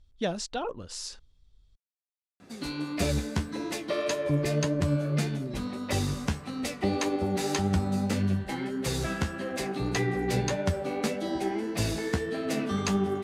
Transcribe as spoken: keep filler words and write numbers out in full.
Yes, doubtless.